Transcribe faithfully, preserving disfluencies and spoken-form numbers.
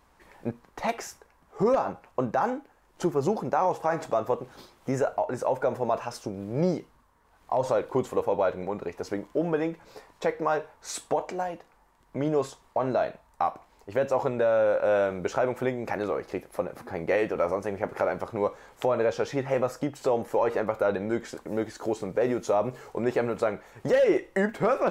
einen Text hören und dann zu versuchen, daraus Fragen zu beantworten, diese, dieses Aufgabenformat hast du nie. Außer halt kurz vor der Vorbereitung im Unterricht. Deswegen unbedingt checkt mal Spotlight Online ab. Ich werde es auch in der äh, Beschreibung verlinken. Keine Sorge, ich kriege von kein Geld oder sonst irgendwas. Ich habe gerade einfach nur vorhin recherchiert, hey, was gibt es da, um für euch einfach da den möglichst, möglichst großen Value zu haben und nicht einfach nur zu sagen, yay, übt Hörverständnis.